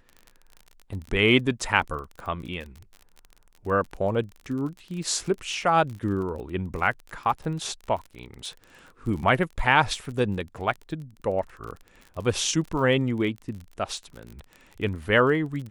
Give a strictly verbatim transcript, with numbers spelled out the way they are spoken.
and bade the tapper come in, whereupon a dirty, slipshod girl in black cotton stockings, who might have passed for the neglected daughter of a superannuated dustman, in very